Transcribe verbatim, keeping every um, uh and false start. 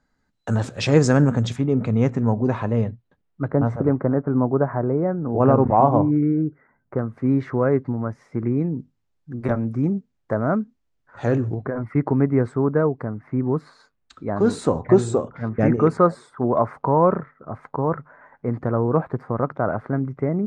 انا ف- شايف زمان ما كانش فيه الامكانيات الموجوده حاليا ما كانش في مثلا، الامكانيات الموجوده حاليا، ولا وكان في ربعها. كان في شويه ممثلين جامدين. تمام. حلو. وكان في كوميديا سودا، وكان في بص يعني قصه كان قصه كان في يعني. قصص وافكار افكار. انت لو رحت اتفرجت على الافلام دي تاني